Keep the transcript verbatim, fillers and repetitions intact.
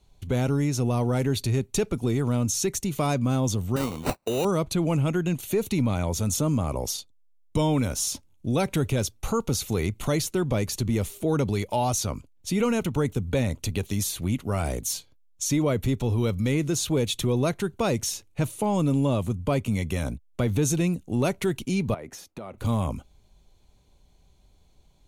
Batteries allow riders to hit typically around sixty-five miles of range or up to one hundred fifty miles on some models. Bonus! Lectric has purposefully priced their bikes to be affordably awesome, so you don't have to break the bank to get these sweet rides. See why people who have made the switch to electric bikes have fallen in love with biking again by visiting lectric e bikes dot com.